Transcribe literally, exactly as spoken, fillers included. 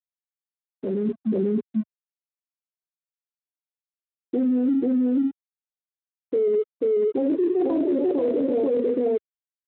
Uhum, uhum. Uhum, uhum.